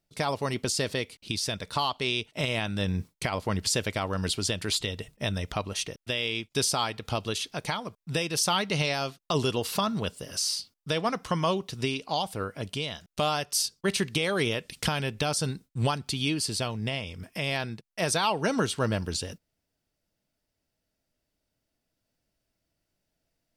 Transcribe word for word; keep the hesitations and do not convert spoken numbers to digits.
California Pacific. He sent a copy, and then California Pacific Outrunners was interested, and they published it. They decide to publish a Calib. They decide to have a little fun with this. They want to promote the author again, but Richard Garriott kind of doesn't want to use his own name. And as Al Rimmers remembers it,